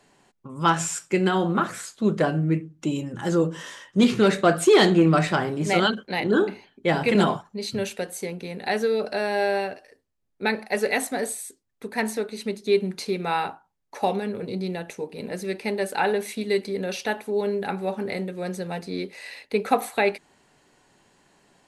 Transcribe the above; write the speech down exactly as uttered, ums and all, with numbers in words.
Was genau machst du dann mit denen? Also nicht nur spazieren gehen wahrscheinlich, Nein, sondern, nein, ne? Ja, genau, genau. nicht nur spazieren gehen. Also, äh, man, also erstmal ist, du kannst wirklich mit jedem Thema kommen und in die Natur gehen. Also wir kennen das alle, viele, die in der Stadt wohnen, am Wochenende wollen sie mal die, den Kopf frei